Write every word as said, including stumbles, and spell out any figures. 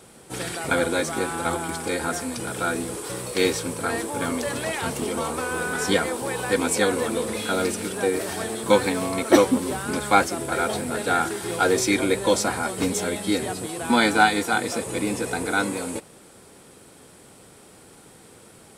La verdad es que el trabajo que ustedes hacen en la radio es un trabajo supremamente importante y yo lo valoro demasiado, demasiado lo valoro. Cada vez que ustedes cogen un micrófono no es fácil pararse allá a decirle cosas a quién sabe quién. Como esa, esa, esa experiencia tan grande donde